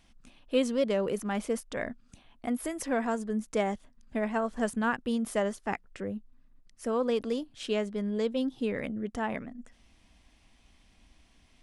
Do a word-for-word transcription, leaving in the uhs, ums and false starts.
His widow is my sister, and since her husband's death, her health has not been satisfactory. So lately, she has been living here in retirement.